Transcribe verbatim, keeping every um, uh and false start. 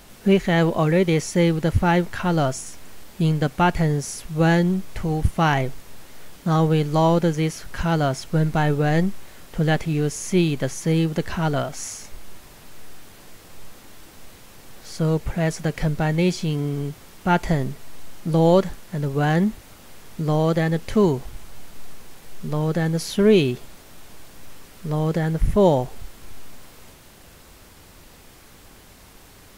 We have already saved five colors in the buttons one to five. Now we load these colors one by one to let you see the saved colors. So press the combination button, load and one, load and two, load and three, load and four.